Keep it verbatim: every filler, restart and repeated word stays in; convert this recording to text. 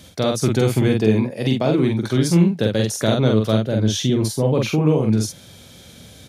Dazu dürfen wir den Eddie Baldwin begrüßen. Der Berchtesgadener betreibt eine Ski- und Snowboardschule und ist